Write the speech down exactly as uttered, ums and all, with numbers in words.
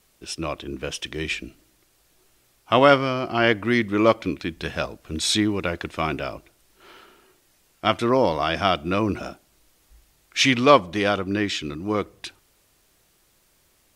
It's not investigation. However, I agreed reluctantly to help and see what I could find out. After all, I had known her. She loved the Atom Nation and worked